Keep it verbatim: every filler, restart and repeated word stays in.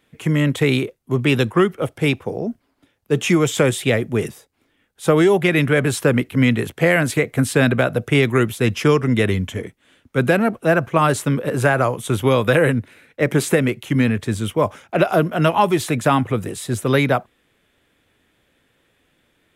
community would be the group of people that you associate with. So we all get into epistemic communities. Parents get concerned about the peer groups their children get into. But then that applies to them as adults as well. They're in epistemic communities as well. An obvious example of this is the lead up